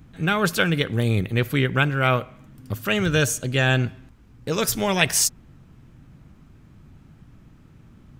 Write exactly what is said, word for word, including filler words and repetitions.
Now we're starting to get rain, and if we render out a frame of this again, it looks more like